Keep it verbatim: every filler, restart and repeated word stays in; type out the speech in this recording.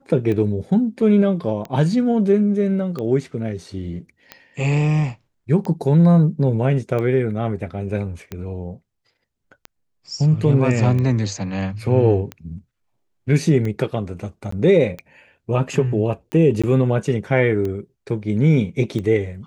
たけども、本当になんか味も全然なんか美味しくないし、ええ、よくこんなの毎日食べれるな、みたいな感じなんですけど、本当それは残ね、念でしたね。うん。そう、ルシーみっかかんだったんで、ワークショップ終うん。わって自分の街に帰る時に駅で